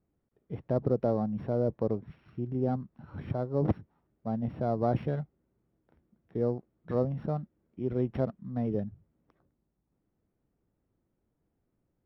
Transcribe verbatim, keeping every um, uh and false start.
Está protagonizada por Gillian Jacobs, Vanessa Bayer, Theo Robinson y Richard Madden.